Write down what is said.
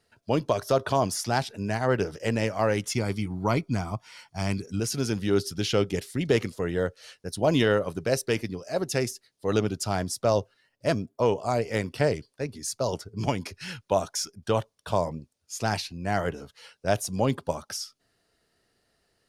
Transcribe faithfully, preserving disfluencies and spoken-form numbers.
moinkbox.com slash narrative, N A R A T I V right now. And listeners and viewers to this show get free bacon for a year. That's one year of the best bacon you'll ever taste for a limited time. Spell M O I N K. Thank you. Spelled moinkbox.com slash narrative. That's Moinkbox.